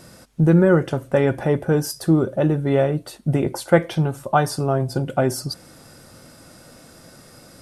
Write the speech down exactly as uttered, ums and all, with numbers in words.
The merit of their paper is to alleviate the extraction of isolines and isos.